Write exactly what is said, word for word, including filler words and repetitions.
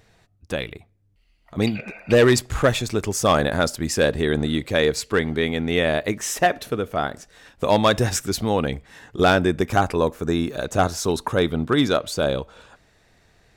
daily. I mean, there is precious little sign, it has to be said, here in the U K of spring being in the air, except for the fact that on my desk this morning landed the catalogue for the uh, Tattersalls Craven Breeze Up sale.